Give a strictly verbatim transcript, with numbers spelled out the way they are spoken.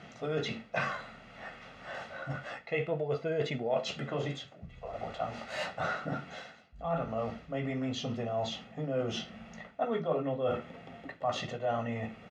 thirty. Capable of thirty watts because it's a forty-five watt amp. I don't know, maybe it means something else, who knows. And we've got another capacitor down here.